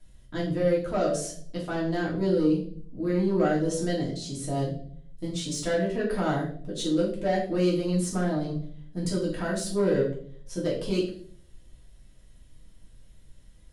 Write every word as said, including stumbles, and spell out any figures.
"I'm very close, if I'm not really where you are this minute," she said. Then she started her car, but she looked back waving and smiling until the car swerved so that Kate